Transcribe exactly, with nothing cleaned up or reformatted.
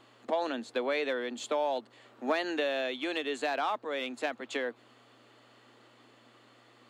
components, the way they're installed, when the unit is at operating temperature,